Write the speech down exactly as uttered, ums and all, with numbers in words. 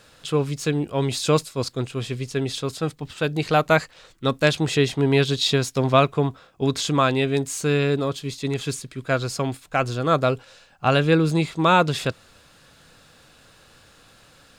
Szło wice, o mistrzostwo, skończyło się wicemistrzostwem w poprzednich latach. No też musieliśmy mierzyć się z tą walką o utrzymanie, więc no oczywiście nie wszyscy piłkarze są w kadrze nadal, ale wielu z nich ma doświadczenie.